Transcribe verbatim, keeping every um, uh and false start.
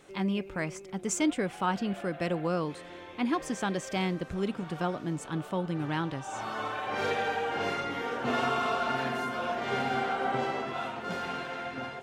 and the oppressed at the centre of fighting for a better world, and helps us understand the political developments unfolding around us.